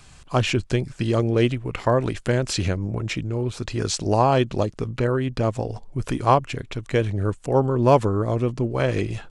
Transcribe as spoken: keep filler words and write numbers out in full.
I should think the young lady would hardly fancy him when she knows that he has lied like the very devil, with the object of getting her former lover out of the way.